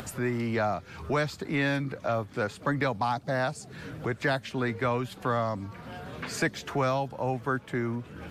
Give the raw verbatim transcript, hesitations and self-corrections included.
It's the uh, west end of the Springdale bypass, which actually goes from six twelve over to